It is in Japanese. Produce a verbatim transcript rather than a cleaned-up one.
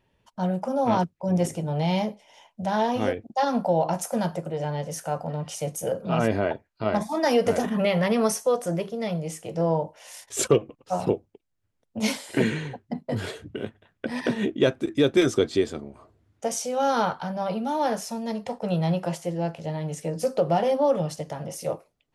歩くのは歩くんですけどね、だいはい。だんこう暑くなってくるじゃないですか、この季節。まあ、そはいはいはまあ、いそんなん言ってはい。たらね、何もスポーツできないんですけど、そうあ そう。やって、やってるんですか、千恵さんは。私は、あの、今はそんなに特に何かしてるわけじゃないんですけど、ずっとバレーボールをしてたんですよ。